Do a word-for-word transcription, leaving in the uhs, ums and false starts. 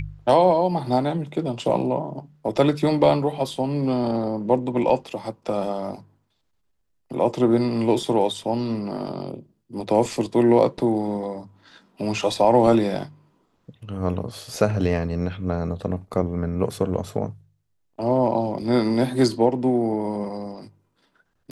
اه اه، ما احنا هنعمل كده ان شاء الله. وتالت يوم بقى نروح اسوان، آه، برضو بالقطر حتى. القطر بين الاقصر واسوان آه، متوفر طول الوقت و... ومش اسعاره غالية يعني. خلاص سهل يعني ان احنا نتنقل من الاقصر لاسوان. اه اه، ن- نحجز برضو آه،